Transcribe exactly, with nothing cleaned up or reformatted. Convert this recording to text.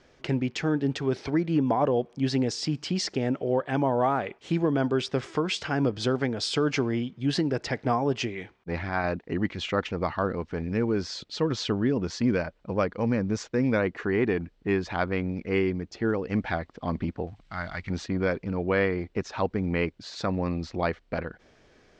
can be turned into a three D model using a C T scan or M R I. He remembers the first time observing a surgery using the technology. They had a reconstruction of the heart open, and it was sort of surreal to see that. Of like, oh man, this thing that I created is having a material impact on people. I, I can see that in a way it's helping make someone's life better.